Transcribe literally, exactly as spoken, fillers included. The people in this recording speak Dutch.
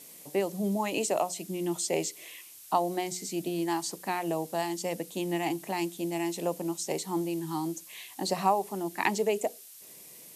beeld. Hoe mooi is het als ik nu nog steeds oude mensen zie die naast elkaar lopen. En ze hebben kinderen en kleinkinderen. En ze lopen nog steeds hand in hand. En ze houden van elkaar. En ze weten